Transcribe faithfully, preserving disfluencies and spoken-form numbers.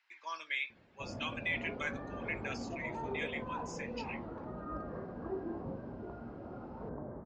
The economy was dominated by the coal industry for nearly one century.